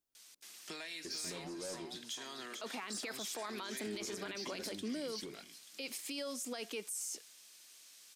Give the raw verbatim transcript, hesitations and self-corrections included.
play the songs from the genre. Okay, I'm here for four months and this is when I'm going to like move. It feels like it's